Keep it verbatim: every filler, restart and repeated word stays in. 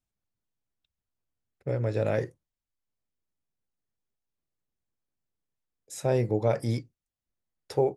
富山じゃない。最後がい。と、